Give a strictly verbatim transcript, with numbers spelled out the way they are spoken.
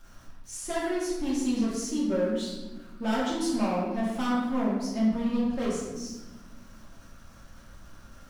Several species of seabirds, large and small, have found homes and breeding places.